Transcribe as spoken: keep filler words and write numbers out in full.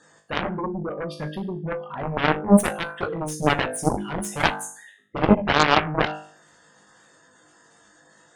dann legen wir euch natürlich noch einmal unser aktuelles Magazin ans Herz, denn da haben wir